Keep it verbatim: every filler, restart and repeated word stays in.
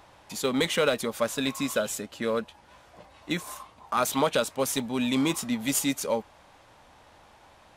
So make sure that your facilities are secured. If as much as possible, limit the visits of